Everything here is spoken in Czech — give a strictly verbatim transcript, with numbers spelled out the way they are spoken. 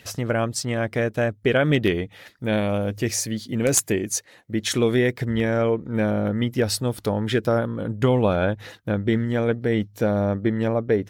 Vlastně v rámci nějaké té pyramidy těch svých investic by člověk měl mít jasno v tom, že tam dole by měly být, by měla být